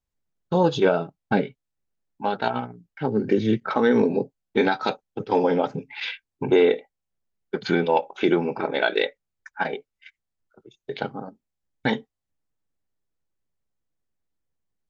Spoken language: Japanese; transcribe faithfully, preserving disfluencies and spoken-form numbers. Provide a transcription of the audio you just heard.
当時は、はい。まだ多分デジカメも持ってなかったと思いますね。で、普通のフィルムカメラで、はい。旅してたかな。はい。